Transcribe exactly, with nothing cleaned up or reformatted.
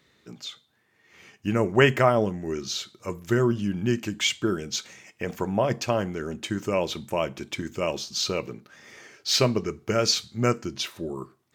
You know, Wake Island was a very unique experience, and from my time there in two thousand five to two thousand seven, some of the best methods for